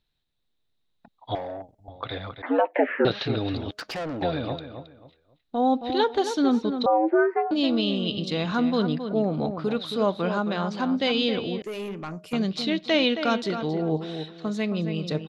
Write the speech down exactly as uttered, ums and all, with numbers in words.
어 그래요? 필라테스 같은 경우는 어떻게 하는 거예요? 어 필라테스는 보통 선생님이 이제 한 분 있고 뭐 그룹 수업을 하면 삼 대 일, 오 대 일 많게는 칠 대 일 까지도 선생님이 이제